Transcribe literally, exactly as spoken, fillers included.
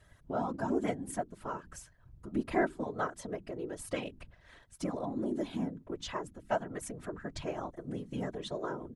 "Well, go then," said the fox, "but be careful not to make any mistake. Steal only the hen which has the feather missing from her tail, and leave the others alone."